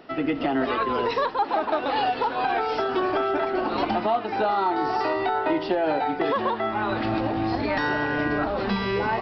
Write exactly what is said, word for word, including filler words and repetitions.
It's a good kind of ridiculous. Of all the songs you chose, you could have... Yeah.